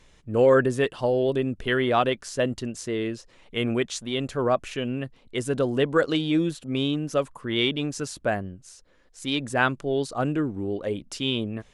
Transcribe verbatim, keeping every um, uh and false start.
Nor does it hold in periodic sentences in which the interruption is a deliberately used means of creating suspense. See examples under Rule eighteen.